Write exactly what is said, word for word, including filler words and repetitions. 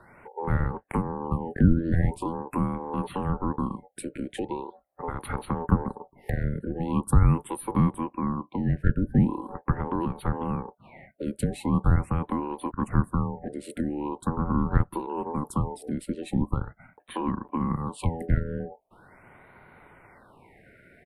那跟民主来进跟全部的这个决定那产生共鸣。那我们也在这次的这个音乐发布会包含留言上面，也就是大家对这个采访或者是对中国文化电影的这样子的设计手法是有呃相当